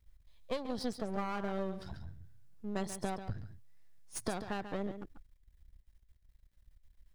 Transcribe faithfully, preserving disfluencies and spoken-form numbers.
it was just a lot of messed up stuff happened.